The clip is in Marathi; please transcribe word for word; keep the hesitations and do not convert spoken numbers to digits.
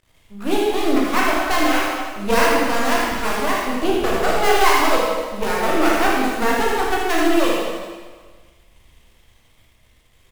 जिथे लहान असताना या दुकानात भाज्या किती परवडणाऱ्या आहेत यावर माझा विश्वासच बसत नाहीये.